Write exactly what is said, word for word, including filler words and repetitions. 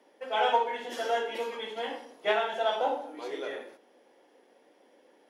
गाना कंपटीशन चल रहा है तीनों के बीच में, क्या नाम है सर आपका?